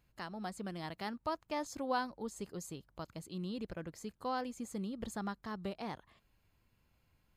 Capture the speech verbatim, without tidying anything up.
Kamu masih mendengarkan podcast Ruang Usik-Usik. Podcast ini diproduksi Koalisi Seni bersama K B R.